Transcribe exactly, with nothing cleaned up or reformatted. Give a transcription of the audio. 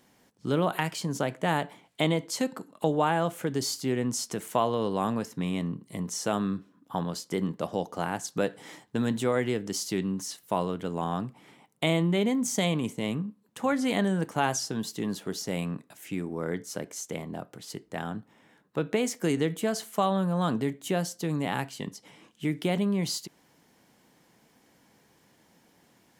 Little actions like that. And it took a while for the students to follow along with me, and, and some almost didn't, the whole class, but the majority of the students followed along. And they didn't say anything. Towards the end of the class, some students were saying a few words, like stand up or sit down. But basically, they're just following along. They're just doing the actions. You're getting your students.